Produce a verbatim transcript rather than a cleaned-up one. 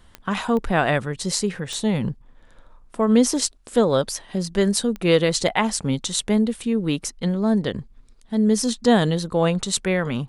I hope, however, to see her soon, for Missus Phillips has been so good as to ask me to spend a few weeks in London, and Missus Dunn is going to spare me.